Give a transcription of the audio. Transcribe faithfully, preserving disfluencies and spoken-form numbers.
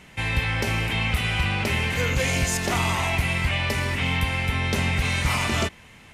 Police car.